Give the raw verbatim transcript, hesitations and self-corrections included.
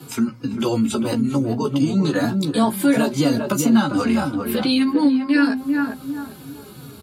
för de som är något yngre ja, för, för att hjälpa sina anhöriga. För det är ju många